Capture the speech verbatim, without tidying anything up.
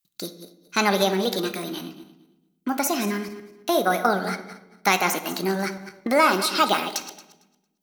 Hän oli hieman likinäköinen. Mutta sehän on, ei voi olla, taitaa sittenkin olla, Blanche Haggard.